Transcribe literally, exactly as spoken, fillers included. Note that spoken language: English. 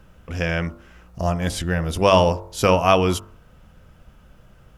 him on Instagram as well. So I was